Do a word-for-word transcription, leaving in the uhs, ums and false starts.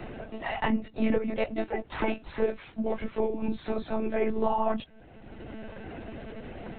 and you know, you get different types of waterfalls, so some very large